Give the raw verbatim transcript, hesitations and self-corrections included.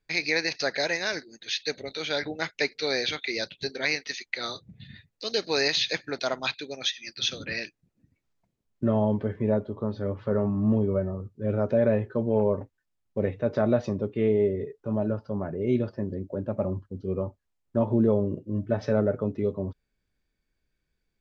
que quieres destacar en algo. Entonces, de pronto, sea algún aspecto de esos que ya tú tendrás identificado, donde puedes explotar más tu conocimiento sobre él. No, pues mira, tus consejos fueron muy buenos. De verdad te agradezco por, por esta charla. Siento que toma- los tomaré y los tendré en cuenta para un futuro. No, Julio, un, un placer hablar contigo como